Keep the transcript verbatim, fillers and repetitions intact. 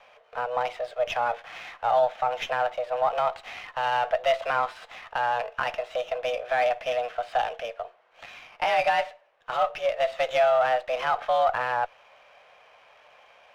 uh, mices which have uh, all functionalities and whatnot, uh, but this mouse uh, I can see can be very appealing for certain people. Anyway guys, I hope you, this video has been helpful. Uh,